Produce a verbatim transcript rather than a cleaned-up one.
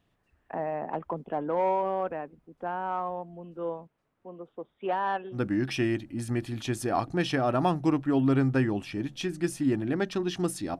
e, al Contralor, al Diputado, Mundo, Mundo Social. Büyükşehir, İzmit ilçesi Akmeşe Araman grup yollarında yol şerit çizgisi yenileme çalışması yaptı.